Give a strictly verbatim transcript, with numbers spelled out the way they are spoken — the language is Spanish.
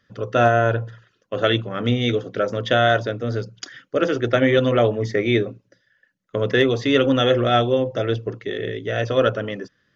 trotar, o salir con amigos, o trasnocharse. Entonces, por eso es que también yo no lo hago muy seguido. Como te digo, sí, alguna vez lo hago, tal vez porque ya es hora también de